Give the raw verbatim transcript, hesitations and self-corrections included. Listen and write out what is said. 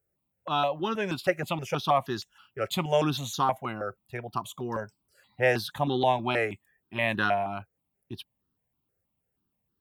uh, one thing that's taken some of the stress off is, you know, Tim Lotus' software, Tabletop Score, has come a long way, and uh, it's